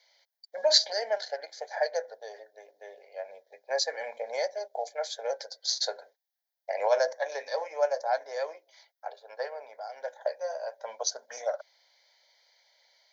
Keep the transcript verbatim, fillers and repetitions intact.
بُص، دايمًا خلّيك في الحاجة اللي ب اللي اللي يعني اللي تناسب إمكانياتك وفي نفس الوقت تبسطك، يعني ولا تقلِّل أوي ولا تعلّي أوي، علشان دايمًا يبقى عندك حاجة تنبسط بيها.